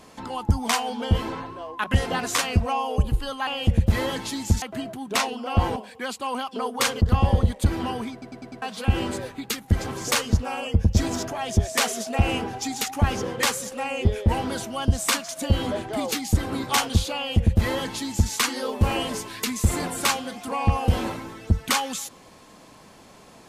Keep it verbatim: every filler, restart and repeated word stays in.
Going through home, man. I've been down the same road. You feel like, yeah, Jesus, like people don't know. There's no help, nowhere to go. You took more heat than James. He can fix you to say his name. Jesus Christ, that's his name. Jesus Christ, that's his name. Romans one and sixteen. P G C, we unashamed. Yeah, Jesus still reigns. He sits on the throne. Don't